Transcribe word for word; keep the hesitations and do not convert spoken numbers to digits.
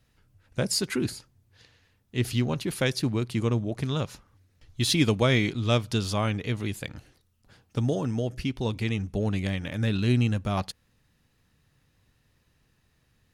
That's the truth. If you want your faith to work, you've got to walk in love. You see, the way love designed everything, the more and more people are getting born again and they're learning about